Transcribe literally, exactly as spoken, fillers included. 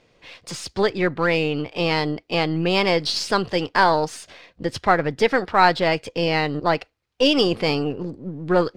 to split your brain and and manage something else that's part of a different project, and like anything re-